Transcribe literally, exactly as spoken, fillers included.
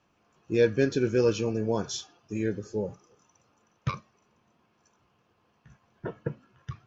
He had been to the village only once, the year before.